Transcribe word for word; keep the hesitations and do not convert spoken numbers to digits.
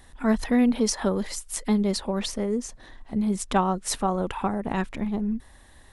Arthur and his hosts and his horses and his dogs followed hard after him.